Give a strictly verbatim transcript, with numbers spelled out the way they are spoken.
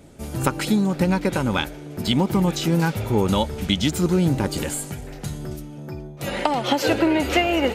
作品を手掛けたのは地元の中学校の美術部員たちです。あ、発色めっちゃいいで